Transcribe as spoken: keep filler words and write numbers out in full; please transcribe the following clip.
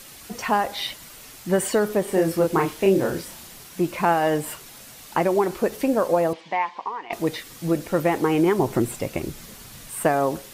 touch the surfaces with my fingers because I don't want to put finger oil back on it, which would prevent my enamel from sticking. So